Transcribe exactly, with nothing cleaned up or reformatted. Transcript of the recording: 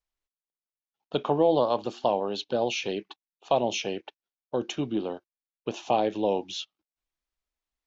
The corolla of the flower is bell-shaped, funnel-shaped, or tubular, with five lobes.